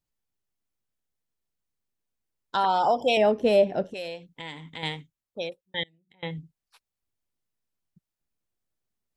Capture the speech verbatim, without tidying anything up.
อ๋อโอเคโอเคโอเคอ่าอ่าเคสนั้นอ่า